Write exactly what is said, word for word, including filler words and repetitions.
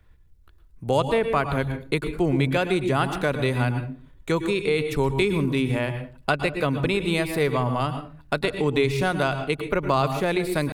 ਬਹੁਤੇ ਪਾਠਕ ਇੱਕ ਭੂਮਿਕਾ ਦੀ ਜਾਂਚ ਕਰਦੇ ਹਨ ਕਿਉਂਕਿ ਇਹ ਛੋਟੀ ਹੁੰਦੀ ਹੈ ਅਤੇ ਕੰਪਨੀ ਦੀਆਂ ਸੇਵਾਵਾਂ ਅਤੇ ਉਦੇਸ਼ਾਂ ਦਾ ਇੱਕ ਪ੍ਰਭਾਵਸ਼ਾਲੀ ਸੰਕੇਤ